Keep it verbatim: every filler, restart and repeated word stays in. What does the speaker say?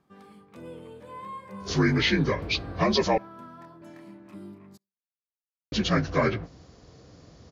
Three machine guns, Panzerfaust, anti-tank guided.